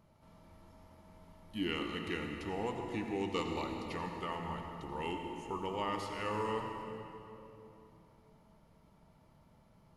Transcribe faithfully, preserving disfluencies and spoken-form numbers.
Yeah, again, to all the people that like jumped down my throat for the last era,